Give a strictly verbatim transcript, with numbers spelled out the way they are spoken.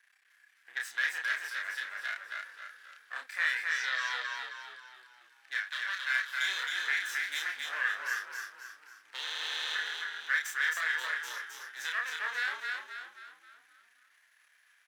Okay, so yeah, healer breaks healing words. Breaks breaks by words. Is it on the program?